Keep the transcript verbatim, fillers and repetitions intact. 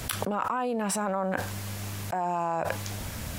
mä aina sanon ää,